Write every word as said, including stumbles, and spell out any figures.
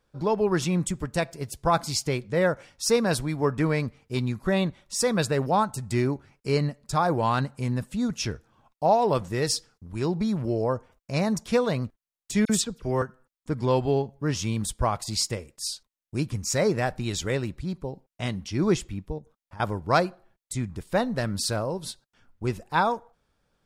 global regime to protect its proxy state there, same as we were doing in Ukraine, same as they want to do in Taiwan in the future. All of this will be war and killing to support the global regime's proxy states. We can say that the Israeli people and Jewish people have a right to defend themselves without